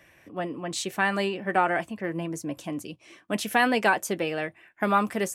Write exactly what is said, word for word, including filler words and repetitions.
When when she finally, her daughter, I think her name is Mackenzie, when she finally got to Baylor, her mom could have